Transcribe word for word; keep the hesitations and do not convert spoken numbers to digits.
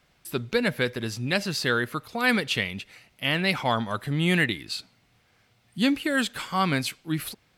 the benefit that is necessary for climate change, and they harm our communities. Jean-Pierre's comments reflect